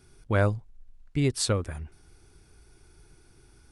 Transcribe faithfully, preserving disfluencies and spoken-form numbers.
Well, be it so then.